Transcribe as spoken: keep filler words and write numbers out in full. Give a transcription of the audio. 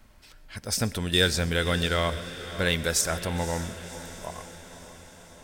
Hát azt nem tudom, hogy érzelmileg annyira beleinvestáltam magam